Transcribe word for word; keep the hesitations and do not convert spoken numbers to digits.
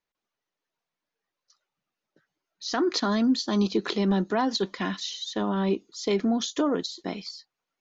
Sometimes I need to clear my browser cache so I save more storage space.